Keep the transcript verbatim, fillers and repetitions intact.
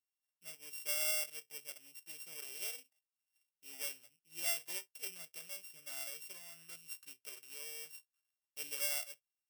me gusta reposar mis pies sobre él. Y bueno, y algo que no te he mencionado son los escritorios elevados,